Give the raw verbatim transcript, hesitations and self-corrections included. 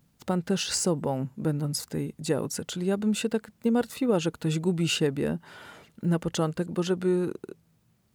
pan też sobą, będąc w tej działce. Czyli ja bym się tak nie martwiła, że ktoś gubi siebie na początek, bo żeby